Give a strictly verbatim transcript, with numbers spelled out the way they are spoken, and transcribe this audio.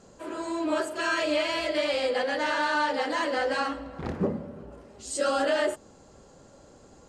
Frumos ca ele, la la la la la la la. Și-o răs